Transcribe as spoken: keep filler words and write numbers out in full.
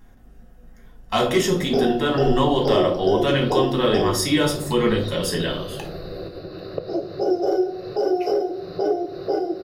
Aquellos que intentaron no votar o votar en contra de Macías fueron encarcelados.